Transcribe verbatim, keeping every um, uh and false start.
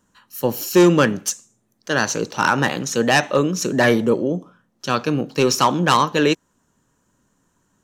Fulfillment tức là sự thỏa mãn, sự đáp ứng, sự đầy đủ cho cái mục tiêu sống đó, cái lý